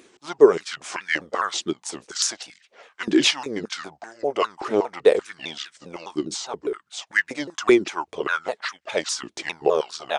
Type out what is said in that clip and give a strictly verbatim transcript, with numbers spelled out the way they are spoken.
liberated from the embarrassments of the city, and issuing into the broad, uncrowded avenues of the northern suburbs, we begin to enter upon our natural pace of ten miles an hour.